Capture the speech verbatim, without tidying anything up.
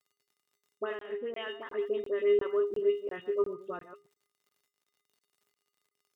Para darse de alta hay que entrar en la web y registrarse como usuario.